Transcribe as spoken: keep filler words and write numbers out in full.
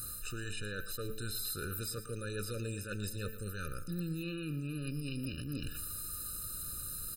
Czuję się jak sołtys wysoko najedzony i za nic nie odpowiada. Nie, nie, nie, nie, nie.